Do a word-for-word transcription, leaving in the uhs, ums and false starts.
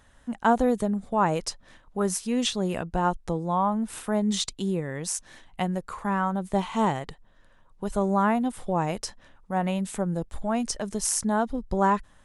other than white was usually about the long fringed ears and the crown of the head, with a line of white running from the point of the snub black